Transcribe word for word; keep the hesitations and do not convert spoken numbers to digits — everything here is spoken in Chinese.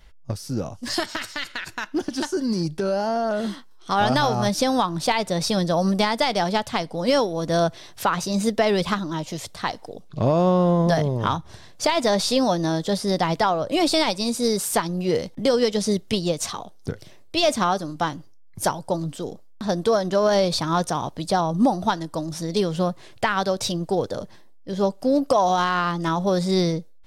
哦，是哦，那就是你的啊。好了，那我们先往下一则新闻走。我们等一下再聊一下泰国，因为我的发型师 Barry 他很爱去泰国哦。对，好，下一则新闻呢，就是来到了，因为现在已经是三月，六月就是毕业潮。对，毕业潮要怎么办？找工作，很多人就会想要找比较梦幻的公司，例如说大家都听过的，比如说 Google 啊，然后或者是